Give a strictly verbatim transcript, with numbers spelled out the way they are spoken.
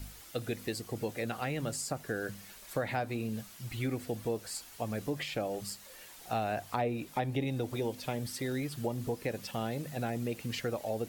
a good physical book. And I am a sucker for having beautiful books on my bookshelves. Uh, I, I'm getting the Wheel of Time series, one book at a time, and I'm making sure that all the